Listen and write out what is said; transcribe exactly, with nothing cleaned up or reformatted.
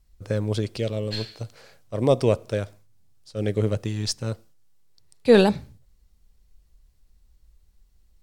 teen musiikkialalla, mutta varmaan tuottaja. Se on niin kuin hyvä tiivistää. Kyllä.